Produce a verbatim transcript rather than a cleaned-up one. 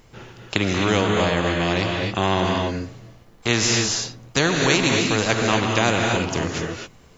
getting grilled by everybody, um, is they're waiting for the economic data to come through.